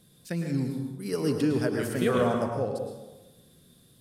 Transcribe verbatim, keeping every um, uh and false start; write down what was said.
saying you really do have your finger on the pulse.